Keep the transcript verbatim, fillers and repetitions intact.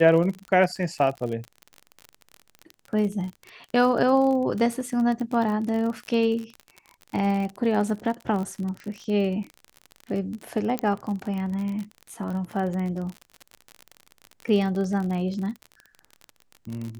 era o único cara sensato ali. Pois é. Eu, eu, dessa segunda temporada, eu fiquei é, curiosa pra próxima, porque foi, foi legal acompanhar, né? Sauron fazendo, criando os anéis, né? Uhum.